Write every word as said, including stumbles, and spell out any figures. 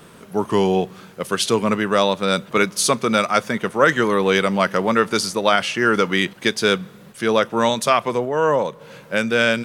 we're cool, if we're still going to be relevant. But it's something that I think of regularly, and I'm like, I wonder if this is the last year that we get to feel like we're on top of the world. And then